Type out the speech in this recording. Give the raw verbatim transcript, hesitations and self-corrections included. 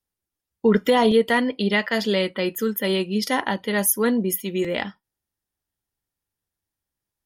Urte haietan irakasle eta itzultzaile gisa atera zuen bizibidea.